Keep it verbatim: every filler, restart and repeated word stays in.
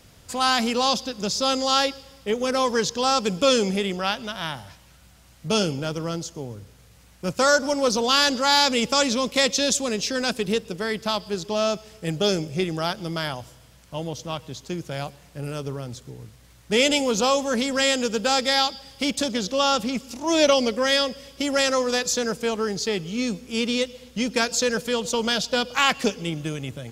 Fly, he lost it in the sunlight. It went over his glove and boom, hit him right in the eye. Boom, another run scored. The third one was a line drive, and he thought he was going to catch this one, and sure enough, it hit the very top of his glove, and boom, hit him right in the mouth. Almost knocked his tooth out, and another run scored. The inning was over. He ran to the dugout. He took his glove. He threw it on the ground. He ran over that center fielder and said, "You idiot, you've got center field so messed up, I couldn't even do anything."